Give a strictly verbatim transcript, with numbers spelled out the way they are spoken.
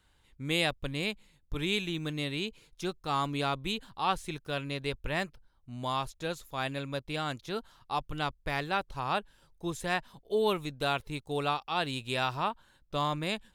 में अपने प्रीलिमिनरी च कामयाबी हासल करने दे परैंत्त मास्टर्स फाइनल मतेहान च अपना पैह्‌ला थाह्‌र कुसै होर विद्यार्थी कोला हारी गेआ हा तां में